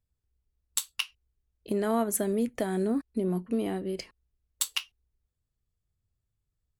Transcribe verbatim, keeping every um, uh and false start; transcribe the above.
ina wabuzamu itaano ni makumi abiri.